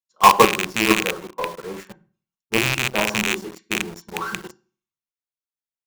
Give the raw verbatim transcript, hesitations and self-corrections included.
offered with zero gravity cooperation, making passengers experience motion